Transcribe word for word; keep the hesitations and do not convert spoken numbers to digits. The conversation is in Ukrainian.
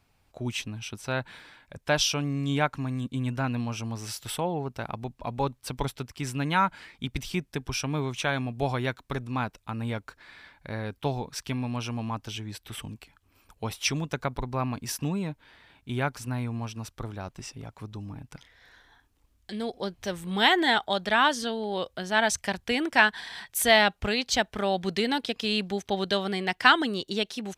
кучне, що це те, що ніяк ми і ніде не можемо застосовувати, або, або це просто такі знання і підхід, типу, що ми вивчаємо Бога як предмет, а не як е, того, з ким ми можемо мати живі стосунки. Ось чому така проблема існує і як з нею можна справлятися, як ви думаєте? Ну, от в мене одразу зараз картинка – це притча про будинок, який був побудований на камені і який був